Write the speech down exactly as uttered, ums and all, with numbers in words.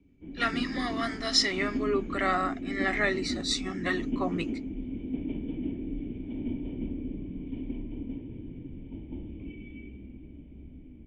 La misma banda se vio involucrada en la realización del cómic.